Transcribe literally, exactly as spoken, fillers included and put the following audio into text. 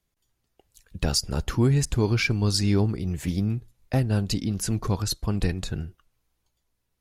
Das Naturhistorische Museum in Wien ernannte ihn zum Korrespondenten.